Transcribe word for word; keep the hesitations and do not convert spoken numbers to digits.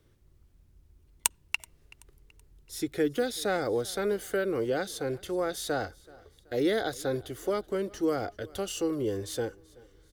Sikadwasa a wɔsane frɛ no Yaa Asantewaa a ɛyɛ asantefo akwantu a ɛtɔ so mmiɛnsa.